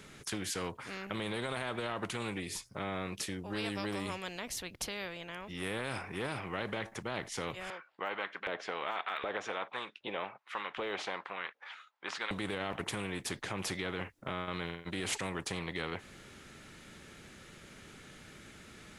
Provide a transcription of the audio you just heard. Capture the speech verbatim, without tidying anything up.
too. So, mm-hmm. I mean, they're going to have their opportunities um, to well, really, we have really. Oklahoma next week too, you know? Yeah, yeah, right back to back. So, yeah. right back to back. So, I, I, like I said, I think, you know, from a player standpoint, it's going to be their opportunity to come together um, and be a stronger team together.